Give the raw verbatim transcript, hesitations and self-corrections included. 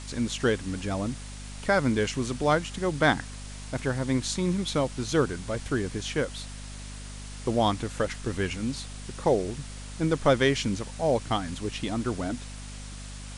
in the Strait of Magellan, Cavendish was obliged to go back after having seen himself deserted by three of his ships. The want of fresh provisions, the cold, and the privations of all kinds which he underwent,